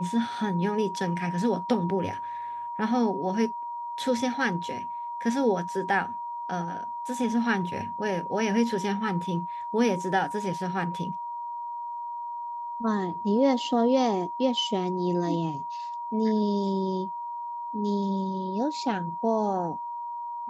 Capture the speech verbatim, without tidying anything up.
是很用力睁开，可是我动不了，然后我会出现幻觉，可是我知道，呃，这些是幻觉，我也我也会出现幻听，我也知道这些是幻听。哇，你越说越越悬疑了耶！你你有想过